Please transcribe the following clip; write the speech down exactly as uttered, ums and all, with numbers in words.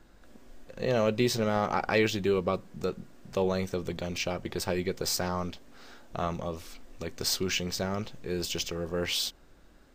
you know, a decent amount. I, I usually do about the the length of the gunshot, because how you get the sound um, of like the swooshing sound is just a reverse